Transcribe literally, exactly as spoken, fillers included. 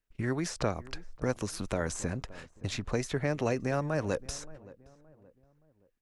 Here we stopped, breathless with our ascent, and she placed her hand lightly on my lips.